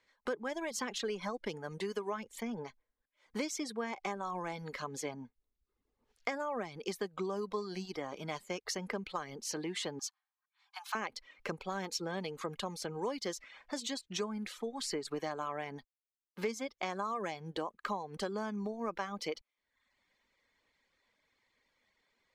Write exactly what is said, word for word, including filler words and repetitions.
but whether it's actually helping them do the right thing. This is where L R N comes in. L R N is the global leader in ethics and compliance solutions. In fact, Compliance Learning from Thomson Reuters has just joined forces with L R N. Visit L R N dot com to learn more about it.